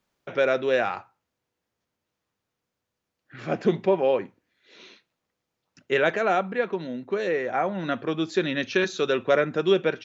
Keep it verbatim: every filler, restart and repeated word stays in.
per A due A. Fate un po' voi. E la Calabria comunque ha una produzione in eccesso del quarantadue per